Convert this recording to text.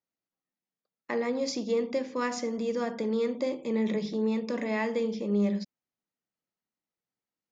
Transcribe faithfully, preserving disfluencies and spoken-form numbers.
Al año siguiente fue ascendido a teniente en el Regimiento Real de Ingenieros.